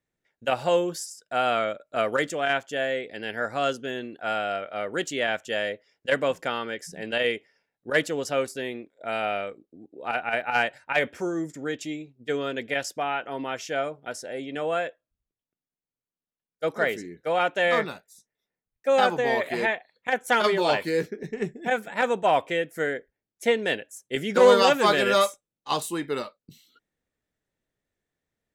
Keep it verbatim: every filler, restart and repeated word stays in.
the hosts, uh, uh, Rachel Afjay, and then her husband, uh, uh, Richie Afjay, they're both comics, and they, Rachel was hosting, uh, I, I, I approved Richie doing a guest spot on my show. I say, hey, you know what? Go crazy. Go out there. Go nuts. Go have out there. Ha, have time have of your life. Kid. have, have a ball, kid, for ten minutes. If you go eleven minutes, it up, I'll sweep it up.